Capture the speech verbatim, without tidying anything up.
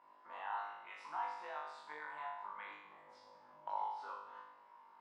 Man, it's nice to have a spare hand for maintenance. Also,